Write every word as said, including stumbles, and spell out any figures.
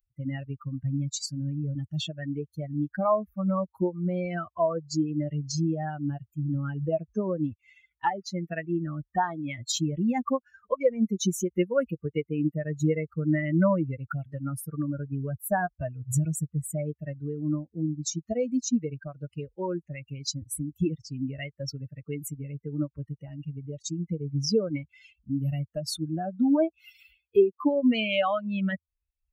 tenervi compagnia ci sono io, Natascia Bandecchi al microfono, con me oggi in regia Martino Albertoni, al centralino Tania Ciriaco. Ovviamente ci siete voi che potete interagire con noi, vi ricordo il nostro numero di WhatsApp, lo zero sette sei tre due uno uno uno tre zero, vi ricordo che oltre che sentirci in diretta sulle frequenze di Rete uno potete anche vederci in televisione in diretta sulla due, e come ogni mattina